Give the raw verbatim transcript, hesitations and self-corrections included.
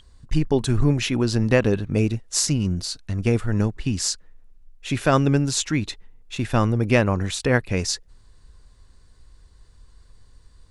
People to whom she was indebted made scenes and gave her no peace. She found them in the street. She found them again on her staircase.